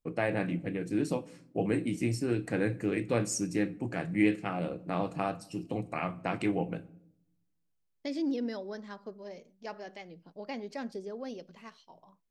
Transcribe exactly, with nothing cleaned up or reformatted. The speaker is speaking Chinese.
我带他女朋友，只是说我们已经是可能隔一段时间不敢约他了，然后他主动打打给我们。但是你也没有问他会不会要不要带女朋友，我感觉这样直接问也不太好啊。